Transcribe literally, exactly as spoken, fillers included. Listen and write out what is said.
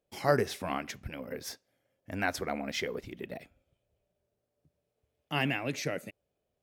hardest for entrepreneurs, and that's what I want to share with you today. I'm Alex Charfen.